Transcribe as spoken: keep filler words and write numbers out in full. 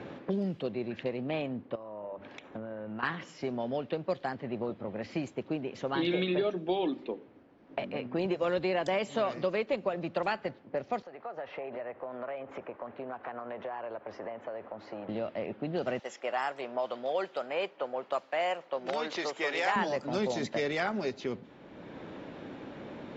punto di riferimento eh, massimo, molto importante di voi progressisti. Quindi, insomma, anche il miglior per... volto. Eh, eh, quindi voglio dire, adesso dovete, vi trovate per forza di cosa a scegliere con Renzi che continua a cannoneggiare la Presidenza del Consiglio, e quindi dovrete schierarvi in modo molto netto, molto aperto, molto noi ci schieriamo, noi ci schieriamo e ci